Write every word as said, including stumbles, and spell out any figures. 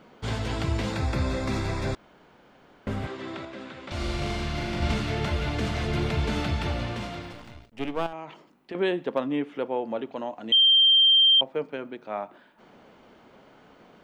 Joliba T V Japanin filɛbaw Mali kɔnɔ ani fɛn fɛn bɛ ka